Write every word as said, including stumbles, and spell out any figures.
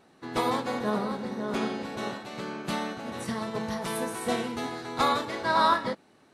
On and on and on, time will pass the same. On and on and